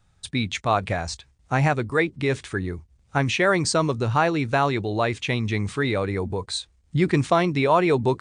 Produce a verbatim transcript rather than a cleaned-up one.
Speech Podcast. I have a great gift for you. I'm sharing some of the highly valuable life-changing free audiobooks. You can find the audiobooks